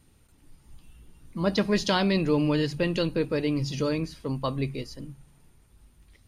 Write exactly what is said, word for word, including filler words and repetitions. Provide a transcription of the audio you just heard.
Much of his time in Rome was spent on preparing his drawings for publication.